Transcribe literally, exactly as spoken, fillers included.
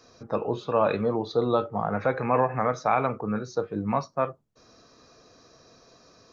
انت الاسره ايميل وصل لك. ما انا فاكر مره رحنا مرسى علم كنا لسه في الماستر.